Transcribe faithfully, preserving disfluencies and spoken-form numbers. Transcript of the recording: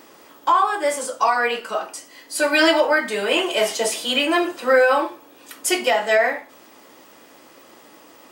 All of this is already cooked. So really what we're doing is just heating them through together.